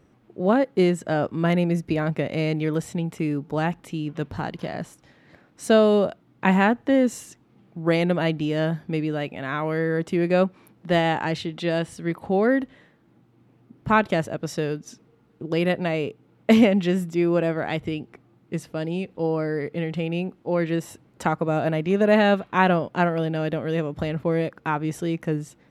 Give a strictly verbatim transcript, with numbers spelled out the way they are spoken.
What is up? My name is Bianca, and you're listening to Black Tea, the podcast. So I had this random idea maybe like an hour or two ago that I should just record podcast episodes late at night and just do whatever I think is funny or entertaining, or just talk about an idea that I have. I don't I don't really know. I don't really have a plan for it, obviously, because